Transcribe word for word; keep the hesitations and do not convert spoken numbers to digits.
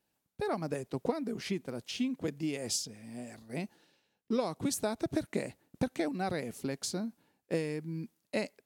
Però mi ha detto, quando è uscita la cinque D S R, l'ho acquistata perché? Perché una reflex eh, è